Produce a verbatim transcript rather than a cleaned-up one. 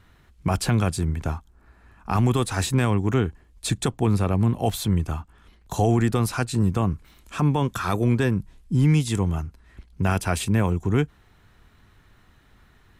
마찬가지입니다. 아무도 자신의 얼굴을 직접 본 사람은 없습니다. 거울이든 사진이든 한번 가공된 이미지로만 나 자신의 얼굴을